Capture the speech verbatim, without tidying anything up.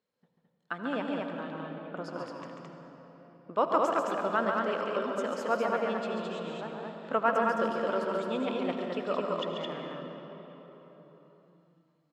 A nie jak naturalnie rozgłos wtedy. Botoks aplikowany w tej okolicy osłabia napięcie mięśniowe, prowadząc do ich rozluźnienia i lekkiego obciążenia.